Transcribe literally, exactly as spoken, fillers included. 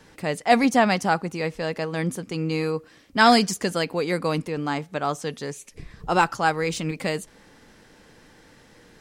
Because every time I talk with you, I feel like I learn something new, not only just because like what you're going through in life, but also just about collaboration. Because